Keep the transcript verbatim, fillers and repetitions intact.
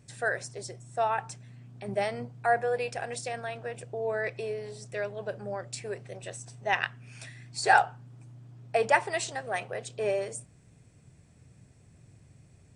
first? Is it thought and then our ability to understand language, or is there a little bit more to it than just that? So, a definition of language is